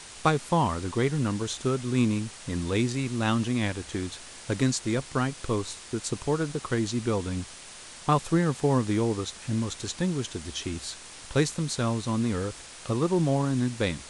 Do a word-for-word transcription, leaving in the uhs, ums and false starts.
By far the greater number stood leaning in lazy, lounging attitudes against the upright posts that supported the crazy building, while three or four of the oldest and most distinguished of the chiefs placed themselves on the earth a little more in advance.